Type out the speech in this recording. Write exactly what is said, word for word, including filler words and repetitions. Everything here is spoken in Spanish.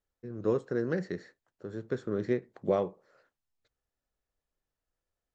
en dos, tres meses. Entonces, pues uno dice, wow,